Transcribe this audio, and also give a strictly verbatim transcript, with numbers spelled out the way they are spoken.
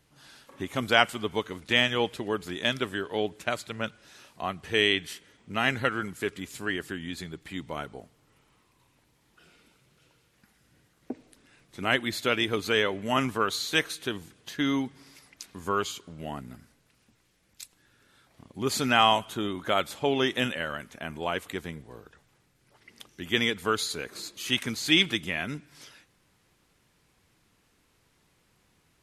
He comes after the book of Daniel towards the end of your Old Testament on page nine fifty-three if you're using the Pew Bible. Tonight we study Hosea one, verse six to two, verse one. Listen now to God's holy, inerrant, and life-giving word. Beginning at verse six. She conceived again